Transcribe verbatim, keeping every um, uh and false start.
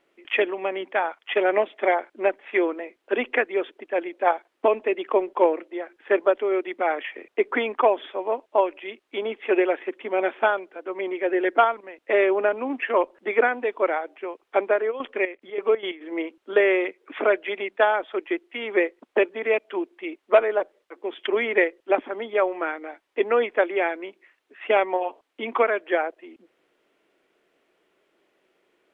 C'è l'umanità, c'è la nostra nazione, ricca di ospitalità, ponte di concordia, serbatoio di pace. E qui in Kosovo, oggi, inizio della settimana santa, Domenica delle Palme, è un annuncio di grande coraggio, andare oltre gli egoismi, le fragilità soggettive, per dire a tutti, vale la pena costruire la famiglia umana, e noi italiani siamo incoraggiati